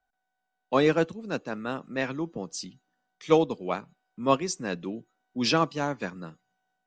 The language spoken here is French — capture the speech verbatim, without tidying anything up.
On y retrouve notamment Merleau-Ponty, Claude Roy, Maurice Nadeau ou Jean-Pierre Vernant.